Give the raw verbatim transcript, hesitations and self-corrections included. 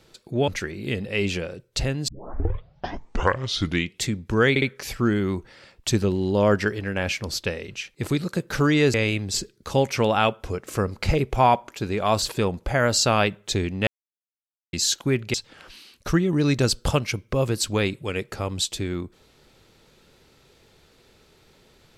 one country in Asia tends capacity to break through to the larger international stage. If we look at Korea's games cultural output, from K-pop to the Oz film Parasite to Squid Games, Korea really does punch above its weight when it comes to